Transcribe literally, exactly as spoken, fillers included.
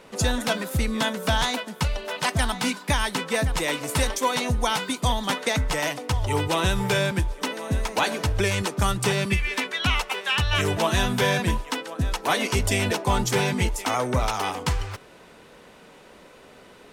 Just let me feel my vibe. That kind of big car you get there. You say Troy and Wappy on my cat there. You want to envy me? Why you playing the country me? You want to envy me? Why you eating the country meat? Ah, wow.